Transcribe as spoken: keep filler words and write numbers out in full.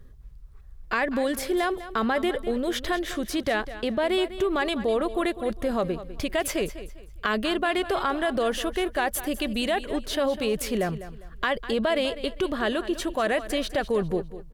আর বলছিলাম আমাদের অনুষ্ঠান সূচিটা এবারে একটু মানে বড় করে করতে হবে, ঠিক আছে? আগের বারে তো আমরা দর্শকের কাছ থেকে বিরাট উৎসাহ পেয়েছিলাম, আর এবারে একটু ভালো কিছু করার চেষ্টা করব।